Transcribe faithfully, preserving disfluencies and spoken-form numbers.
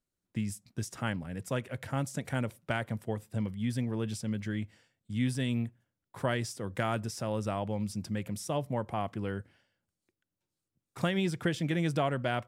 these this timeline. It's like a constant kind of back and forth with him of using religious imagery, using Christ or God to sell his albums and to make himself more popular, claiming he's a Christian, getting his daughter baptized,